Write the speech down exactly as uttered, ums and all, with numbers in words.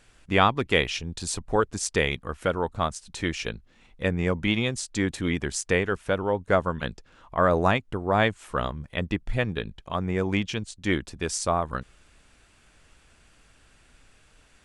The obligation to support the state or federal constitution and the obedience due to either state or federal government are alike derived from and dependent on the allegiance due to this sovereign.